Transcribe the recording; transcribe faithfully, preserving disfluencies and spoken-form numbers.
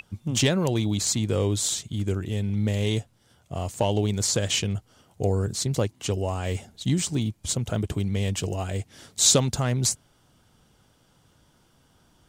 Hmm. Generally, we see those either in May, uh, following the session, or it seems like July. It's usually sometime between May and July. Sometimes